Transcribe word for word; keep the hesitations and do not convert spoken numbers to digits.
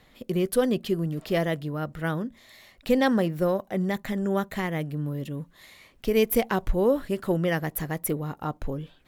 Iretwo nĩ kĩgunyũ kĩa rangi wa brown, kĩna maitho na kanua ka rangi mwerũ. Kĩrĩte apple, gĩkaumĩra gatagatĩ wa apple.